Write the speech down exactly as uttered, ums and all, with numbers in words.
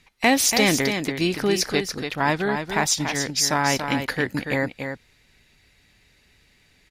As standard, As standard the vehicle the is equipped with driver, passenger, passenger side, and curtain air. air